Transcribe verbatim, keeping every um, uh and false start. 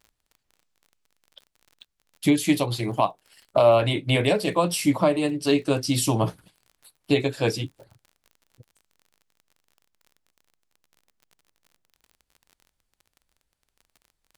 就去中心化。呃，你你有了解过区块链这个技术吗？这个科技？